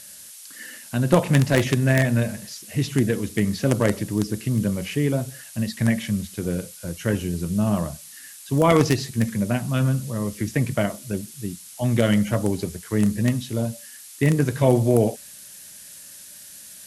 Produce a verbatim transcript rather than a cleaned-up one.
And the documentation there and the history that was being celebrated was the kingdom of Shila and its connections to the uh, treasures of Nara. So why was this significant at that moment? Well, if you think about the, the ongoing troubles of the Korean Peninsula, the end of the Cold War,